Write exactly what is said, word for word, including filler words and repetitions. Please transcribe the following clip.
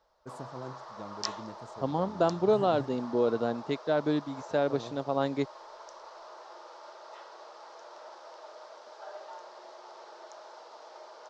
falan çıkacağım böyle bir nefes alacağım. Tamam ben buralardayım bu arada. Hani tekrar böyle bilgisayar tamam. başına falan geç.